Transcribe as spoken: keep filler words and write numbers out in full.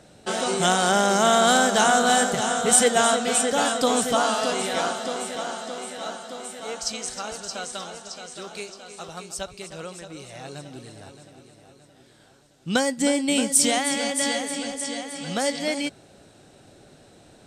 हाँ दावत इस्लामी का तोहफा। एक चीज खास बताता हूँ जो कि अब हम सब के घरों में भी है अल्हम्दुलिल्लाह। मदनी चैनल मदनी